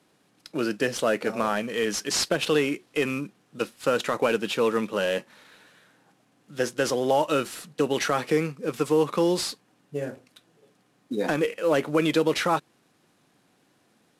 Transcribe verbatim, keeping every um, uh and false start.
was a dislike of mine is, especially in the first track, Where Do the Children Play, there's there's a lot of double tracking of the vocals. Yeah. Yeah. And it, like when you double track,